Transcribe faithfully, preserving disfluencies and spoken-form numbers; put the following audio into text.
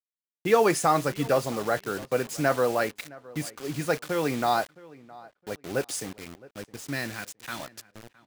He always sounds like he does on the record, but it's never like he's he's like clearly not like lip syncing. Like this man has talent.